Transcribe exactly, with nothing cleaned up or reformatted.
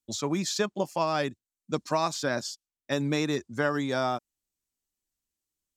So we simplified the process and made it very uh,